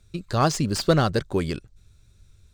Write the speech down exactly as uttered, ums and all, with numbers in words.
காசி விஸ்வநாதர் கோயில்